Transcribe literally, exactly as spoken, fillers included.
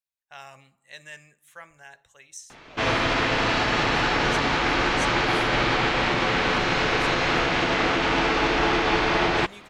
Um, and then from that place, then you